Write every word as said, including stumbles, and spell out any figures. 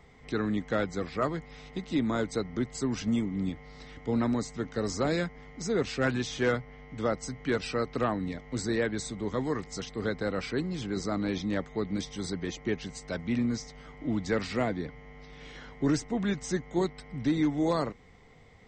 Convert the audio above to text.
кіраўніка дзяржавы, якія маюць адбыцца ў жніўні. Паўнамоцтвы Карзая завяршаліся двадцать першага траўня. У заяве суду гаворыцца, што гэтае рашэнне звязанае з неабходнасцю забяспечыць стабільнасць у дзяржаве. У рэспубліцы Кот-д'Івуар